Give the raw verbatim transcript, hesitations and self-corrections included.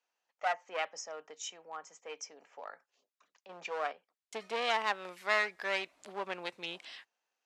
that's the episode that you want to stay tuned for. Enjoy. Today I have a very great woman with me.